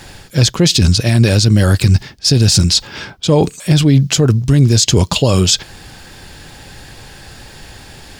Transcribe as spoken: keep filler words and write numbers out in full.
as Christians and as American citizens. So as we sort of bring this to a close,